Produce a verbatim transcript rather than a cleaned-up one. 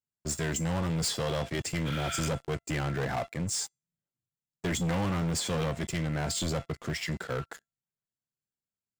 There's no one on this Philadelphia team that matches up with DeAndre Hopkins. There's no one on this Philadelphia team that matches up with Christian Kirk.